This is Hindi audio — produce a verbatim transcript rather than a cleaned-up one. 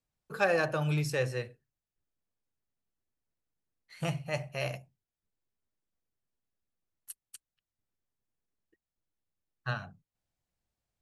खाया जाता है उंगली से ऐसे। हाँ